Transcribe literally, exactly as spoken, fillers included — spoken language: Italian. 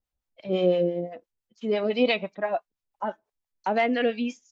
Ehm, ti devo dire che però a avendolo vis